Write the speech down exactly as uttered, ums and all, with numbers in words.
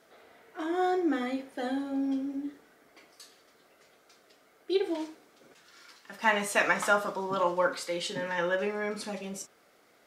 on my phone. Beautiful. I've kind of set myself up a little workstation in my living room so I can